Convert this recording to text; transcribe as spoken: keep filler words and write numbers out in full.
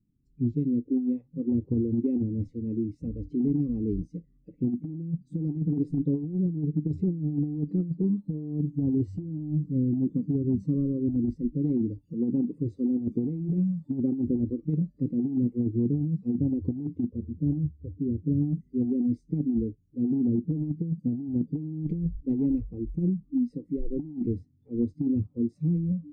Virginia Acuña por la colombiana nacionalizada chilena Valencia. Argentina solamente presentó una modificación en el mediocampo por la lesión en el partido del sábado de Maricel Pereira. Por lo tanto fue Solana Pereira, nuevamente en la portera, Catalina Rogerone, Aldana Cometti, capitana, Sofía Brown, Eliana Stabile, Dalila Hipólito, Vanina Prenninger, Dayana Falfán y Sofía Domínguez, Agostina Holzheimer,